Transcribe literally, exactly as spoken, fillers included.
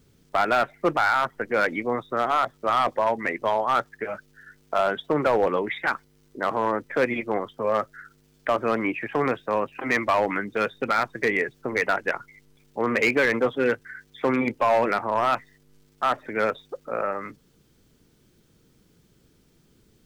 买了四百二十个，一共是二十二包，每包二十个，呃，送到我楼下，然后特地跟我说，到时候你去送的时候，顺便把我们这四百二十个也送给大家。我们每一个人都是送一包，然后二二十个，呃。